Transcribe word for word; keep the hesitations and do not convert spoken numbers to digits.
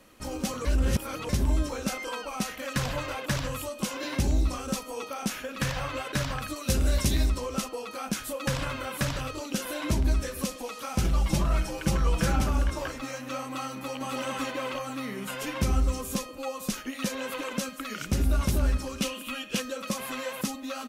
Como lo deja con Cruz en la tropa, que no joda con nosotros ningún marafoca. El que habla de más yo le reviento la boca. Somos grandes soldados, yo sé lo que te sofoca. No corra como lo que estoy bien llaman comandante Javanese. Chicano, Sopos y el izquierdo en Fish. Mister Psycho, John Street, Angel Fácil estudiante.